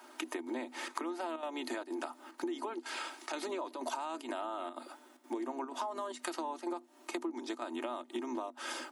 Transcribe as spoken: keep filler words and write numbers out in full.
기 때문에 그런 사람이 돼야 된다. 근데 이걸 단순히 어떤 과학이나 뭐 이런 걸로 환원시켜서 생각해볼 문제가 아니라 이른바